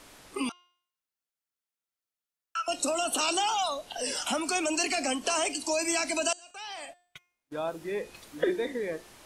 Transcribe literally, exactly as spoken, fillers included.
थोड़ा सालो, हम कोई मंदिर का घंटा है कि कोई भी आके बजा जाता है यार। ये ये देख रहे हैं